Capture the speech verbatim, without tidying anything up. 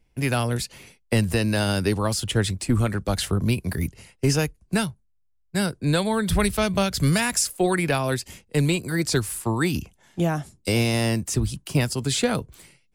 ninety dollars. And then uh, they were also charging two hundred bucks for a meet and greet. He's like, no, no, no more than twenty-five bucks, max forty dollars, and meet and greets are free. Yeah. And so he canceled the show.